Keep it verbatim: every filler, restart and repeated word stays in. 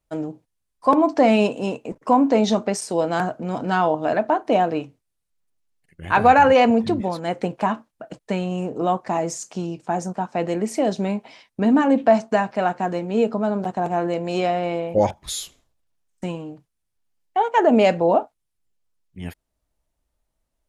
Como tem, como tem João Pessoa na, no- na orla, era para ter ali. É Agora verdade, ali é tem muito bom, mesmo. né? Tem, ca- tem locais que fazem um café delicioso. Mesmo, mesmo ali perto daquela academia, como é o nome daquela academia? É, Corpus. sim. Aquela academia é boa? Minha